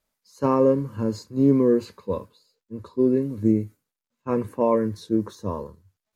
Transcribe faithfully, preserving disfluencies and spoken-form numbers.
Salem has numerous clubs, including the Fanfarenzyg Salem.